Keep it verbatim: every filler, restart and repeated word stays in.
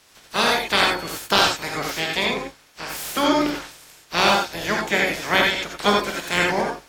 five types of staff negotiating. As soon as the U K is ready to come to the table,